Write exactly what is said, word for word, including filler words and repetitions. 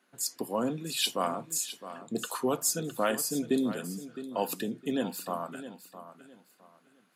bräunlich-schwarz mit kurzen weißen Binden auf den Innenfahnen.